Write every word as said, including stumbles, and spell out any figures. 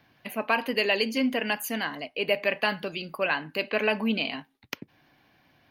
Fa parte della legge internazionale ed è pertanto vincolante per la Guinea.